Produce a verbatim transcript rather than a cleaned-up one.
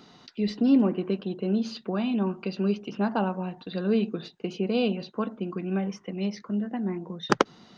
Just niimoodi tegi Denise Bueno, kes mõistis nädalavahetusel õigust Desiree ja Sportingu nimeliste meeskondade mängus.